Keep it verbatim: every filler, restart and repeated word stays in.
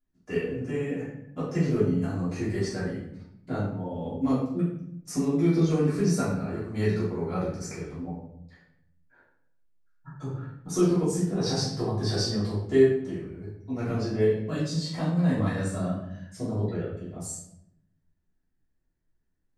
て、で、まあ、適度にあの休憩したり、あの、まあ、うそのルート上に富士山がよく見えるところがあるんですけれども、そういうとこ着いたら写真、止まって写真を撮ってっていう、そんな感じで、まあ、いちじかんぐらい毎朝、そんなことをやっています。